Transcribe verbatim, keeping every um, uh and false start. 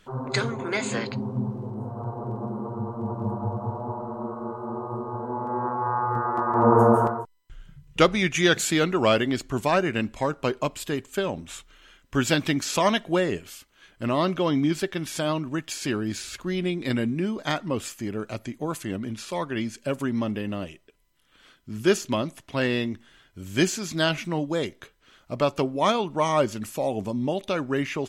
Don't miss it. W G X C underwriting is provided in part by Upstate Films, presenting Sonic Waves, an ongoing music and sound-rich series screening in a new Atmos theater at the Orpheum in Saugerties every Monday night. This month, playing This is National Wake, about the wild rise and fall of a multiracial